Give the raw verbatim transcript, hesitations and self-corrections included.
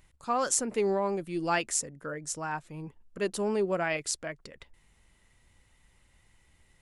"Call it something wrong if you like," said Griggs, laughing, "but it's only what I expected."